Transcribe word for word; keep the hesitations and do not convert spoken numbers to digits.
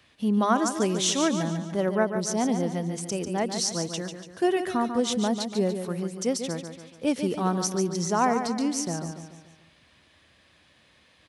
He modestly assured them that a representative in the state legislature could accomplish much good for his district if he honestly desired to do so.